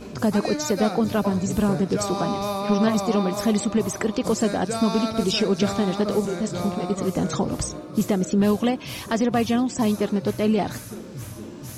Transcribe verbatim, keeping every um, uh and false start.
გადაკვეთისა და კონტრაბანდის ბრალდებებს უყენებს. ჟურნალისტი, რომელიც ხელისუფლების კრიტიკოსადაა ცნობილი, თბილისში ოჯახთან ერთად ორი ათას თხუთმეტი წლიდან ცხოვრობს. ის და მისი მეუღლე აზერბაიჯანულ საინტერნეტო ტელეარხ